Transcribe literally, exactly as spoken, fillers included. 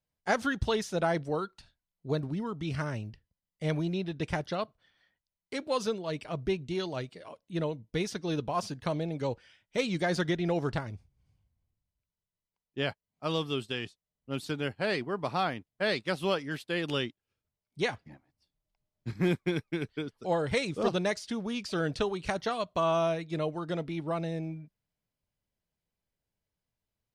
every place that I've worked, when we were behind and we needed to catch up, it wasn't like a big deal. Like, you know, basically the boss would come in and go, hey, you guys are getting overtime. Yeah, I love those days. I'm sitting there, hey, we're behind. Hey, guess what? You're staying late. Yeah. Damn it. Or, hey, for oh. the next two weeks or until we catch up, uh, you know, we're going to be running